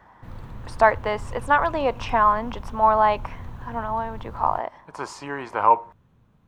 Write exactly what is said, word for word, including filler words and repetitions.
start this. It's not really a challenge. It's more like, I don't know, what would you call it? It's a series to help